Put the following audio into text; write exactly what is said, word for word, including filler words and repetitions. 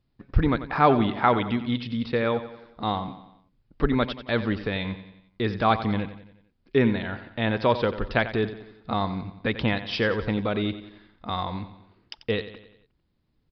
pretty much how we how we do each detail, um, pretty much everything is documented in there, and it's also protected. Um, they can't share it with anybody. Um, it